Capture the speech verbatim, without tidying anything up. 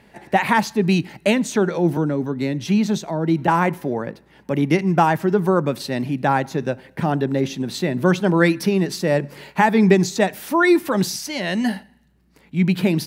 that has to be answered over and over again. Jesus already died for it, but he didn't die for the verb of sin. He died to the condemnation of sin. Verse number eighteen, it said, having been set free from sin, you became